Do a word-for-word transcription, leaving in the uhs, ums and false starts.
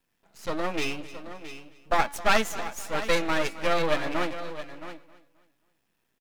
Salome bought spices that they might go and anoint